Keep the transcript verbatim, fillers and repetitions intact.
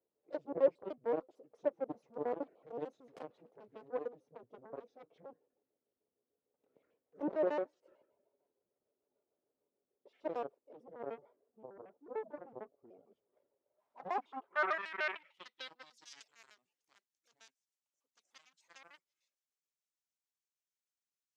It's mostly books, except for this road, and this is actually from people in the spoken word section. And the next shelf is more, more, more book readers. I've actually found that there was a, um,